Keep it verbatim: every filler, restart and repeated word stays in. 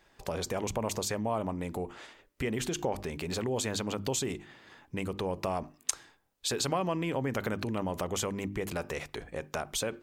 taisesti halusi panostaa siihen maailman niin kuin pieni yksityiskohtiinkin, niin se luo siihen semmoisen tosi, niin kuin tuota, se, se maailma on niin omintakainen tunnelmaltaan, kun se on niin pietillä tehty, että se